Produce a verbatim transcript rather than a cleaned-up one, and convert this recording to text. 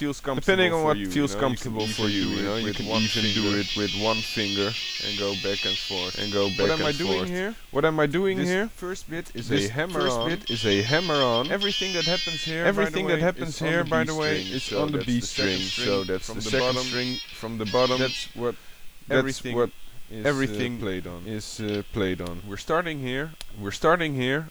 feels comfortable Depending on what you, feels you know, comfortable you for you, you know, you can even do it with one finger and go back and forth and go back and forth. What am I doing here? What am I doing this here? First bit is this a hammer first on. Bit is a hammer on. Everything that happens here, everything that happens here, by the way, is on the B string. So that's the second string from the bottom. That's what everything what everything played on is played on. We're starting here. We're starting here